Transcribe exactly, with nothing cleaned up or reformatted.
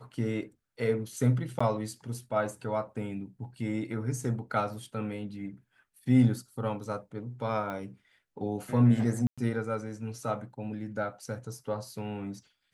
porque eu sempre falo isso para os pais que eu atendo, porque eu recebo casos também de filhos que foram abusados pelo pai, ou famílias Uhum. inteiras às vezes não sabem como lidar com certas situações.